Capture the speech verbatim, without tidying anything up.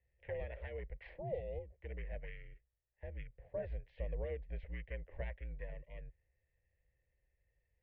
Carolina Highway Patrol going to be have a heavy presence on the roads this weekend, cracking down on